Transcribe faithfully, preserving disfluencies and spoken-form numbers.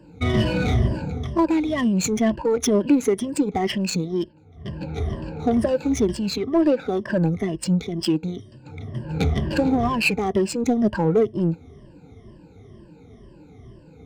澳大利亚与新加坡就绿色经济达成协议，洪灾风险继续，茉莉河可能在今天决堤。中共二十大对新疆的讨论引